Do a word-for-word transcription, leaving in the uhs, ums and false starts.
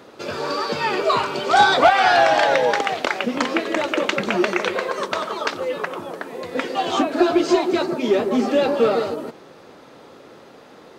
Şükrü bir şey yapıyor, dix-neuf.